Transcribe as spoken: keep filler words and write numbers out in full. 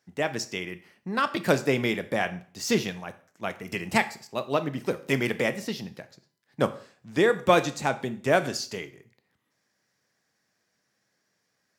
devastated, not because they made a bad decision like, like they did in Texas. Let, let me be clear. They made a bad decision in Texas. No, their budgets have been devastated